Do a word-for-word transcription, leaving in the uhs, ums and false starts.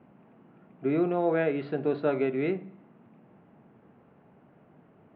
Do you know where is Sentosa Gateway?